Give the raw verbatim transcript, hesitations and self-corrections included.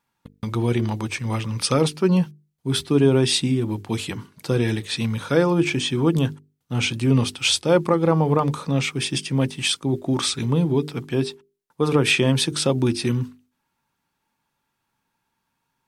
Мы говорим об очень важном царствовании в истории России, об эпохе царя Алексея Михайловича. Сегодня наша девяносто шестая программа в рамках нашего систематического курса, и мы вот опять возвращаемся к событиям